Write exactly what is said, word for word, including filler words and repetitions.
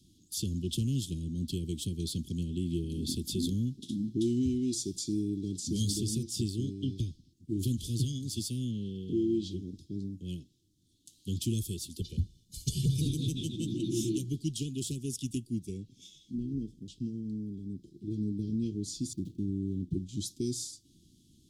C'est un beau challenge, là, monter avec Chavez en première ligue euh, cette saison. Oui, oui, oui, cette, la saison bon, c'est cette saison ou pas. Oui. vingt-trois ans, hein, c'est ça euh... Oui, oui, j'ai vingt-trois ans. Voilà. Donc tu l'as fait, s'il te plaît. Il y a beaucoup de gens de Chavez qui t'écoutent. Hein. Non, non, franchement, l'année, l'année dernière aussi, c'était un peu de justesse.